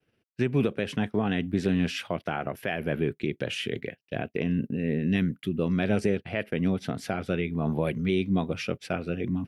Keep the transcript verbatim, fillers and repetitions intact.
azért Budapestnek van egy bizonyos határa, felvevő képessége. Tehát én nem tudom, mert azért hetven-nyolcvan százalékban, vagy még magasabb százalékban